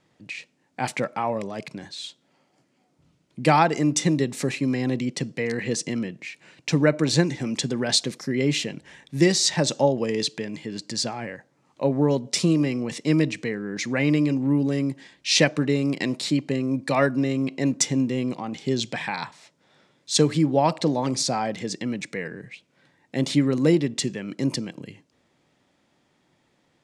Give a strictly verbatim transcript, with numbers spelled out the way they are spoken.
after our likeness. God intended for humanity to bear his image, to represent him to the rest of creation. This has always been his desire, a world teeming with image bearers, reigning and ruling, shepherding and keeping, gardening and tending on his behalf. So he walked alongside his image bearers, and he related to them intimately.